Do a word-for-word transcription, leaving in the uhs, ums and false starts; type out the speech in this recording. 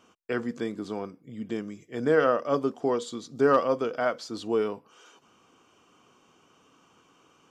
everything is on Udemy. And there are other courses, there are other apps as well.